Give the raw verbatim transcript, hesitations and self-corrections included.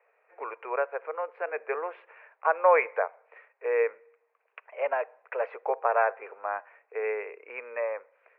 κουλτούρα θα φαινόντουσαν εντελώς ανόητα. Ε, ένα κλασικό παράδειγμα ε, είναι